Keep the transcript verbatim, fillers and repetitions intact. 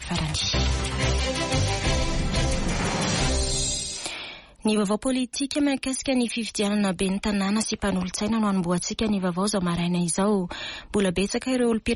Faranchi. Ny vaovao politika mahakasika ny fifidianana ben'ny tanàna sy mpanolo-tsaina no anomboantsika ny vaovao izao maraina izao. Mbola betsaka ireo